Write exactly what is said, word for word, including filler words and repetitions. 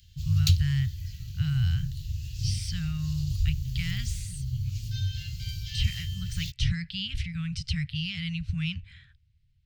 about that. Uh, so I guess tur- it looks like Turkey, if you're going to Turkey at any point.